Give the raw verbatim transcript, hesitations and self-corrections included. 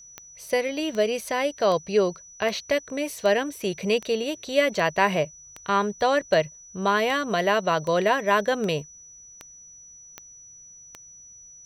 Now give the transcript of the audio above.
सरली वरिसाई का उपयोग अष्टक में स्वरम सीखने के लिए किया जाता है, आमतौर पर मायामलावागौला रागम में।